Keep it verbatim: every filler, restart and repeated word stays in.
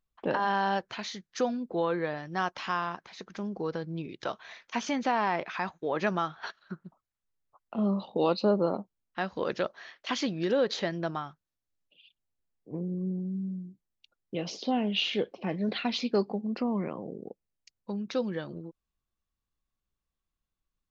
对，呃，她是中国人，那她她是个中国的女的，她现在还活着吗？呃，活着的，还活着。她是娱乐圈的吗？嗯，也算是，反正他是一个公众人物。公众人物。